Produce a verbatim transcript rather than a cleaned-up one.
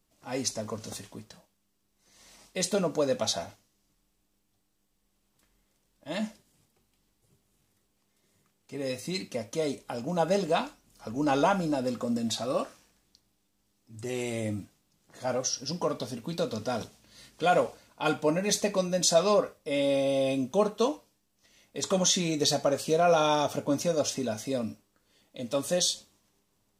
Ahí está el cortocircuito. Esto no puede pasar. ¿Eh? Quiere decir que aquí hay alguna belga, alguna lámina del condensador de... Fijaros, es un cortocircuito total. Claro, al poner este condensador en corto, es como si desapareciera la frecuencia de oscilación. Entonces,